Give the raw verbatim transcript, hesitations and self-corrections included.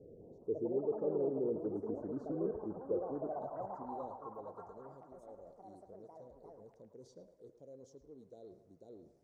Posiblemente estamos en un momento dificilísimo y cualquier actividad como la que tenemos aquí ahora y con esta, con esta empresa es para nosotros vital, vital.